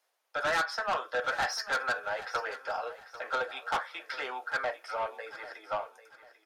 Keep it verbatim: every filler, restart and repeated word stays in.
Byddai absenoldeb yr esgyrnynnau clywedol yn golygu colli cliw cymedrol neu ddifrifol.